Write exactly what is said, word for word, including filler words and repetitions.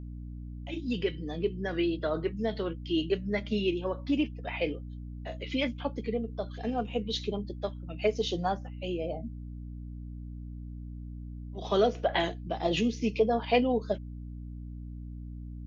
اي جبنه، جبنه بيضاء، جبنه تركي، جبنه كيري. هو الكيري بتبقى حلوه. آه، في ناس بتحط كريمه طبخ، انا ما بحبش كريمه الطبخ، ما بحسش انها صحيه يعني. وخلاص بقى بقى جوسي كده وحلو وخفيف.